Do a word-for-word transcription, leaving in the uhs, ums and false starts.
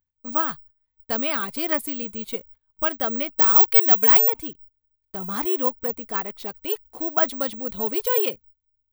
વાહ, તમે આજે રસી લીધી છે પણ તમને તાવ કે નબળાઈ નથી. તમારી રોગપ્રતિકારક શક્તિ ખૂબ જ મજબૂત હોવી જોઈએ!